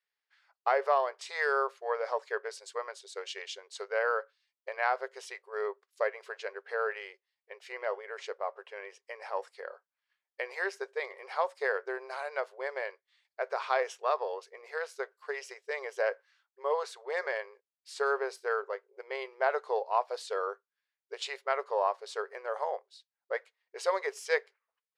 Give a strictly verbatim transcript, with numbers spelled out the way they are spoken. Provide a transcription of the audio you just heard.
I volunteer for the Healthcare Business Women's Association, so they're an advocacy group fighting for gender parity and female leadership opportunities in healthcare. And here's the thing, in healthcare, there are not enough women at the highest levels. And here's the crazy thing is that most women serve as their, like, the main medical officer, the chief medical officer in their homes. Like, if someone gets sick